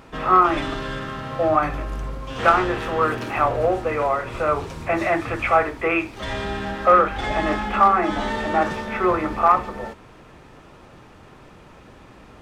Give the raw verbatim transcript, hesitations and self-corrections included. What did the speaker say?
time on dinosaurs and how old they are, so and, and to try to date Earth and its time, and that's truly impossible.